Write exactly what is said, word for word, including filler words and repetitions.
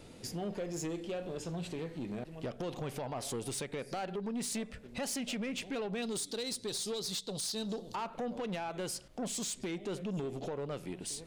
Isso não quer dizer que a doença não esteja aqui, né? De acordo com informações do secretário do município, recentemente pelo menos três pessoas estão sendo acompanhadas com suspeitas do novo coronavírus.